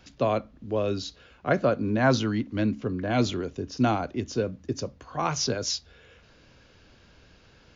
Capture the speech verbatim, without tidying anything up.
thought was, I thought Nazarite meant from Nazareth. It's not. It's a it's a process